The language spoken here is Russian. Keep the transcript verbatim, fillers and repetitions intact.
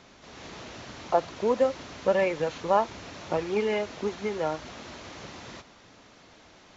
Откуда произошла фамилия Кузьмина?